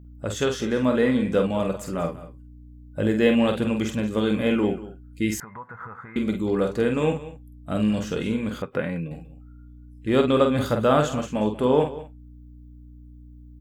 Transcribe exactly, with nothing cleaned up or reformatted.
אשר שילם עליהם עם דמו על הצלב. על ידי אמונתנו בשני דברים אלו, כי יסודות הכרחיים בגאולתנו, אנו נושעים מחטאינו. להיות נולד מחדש משמעותו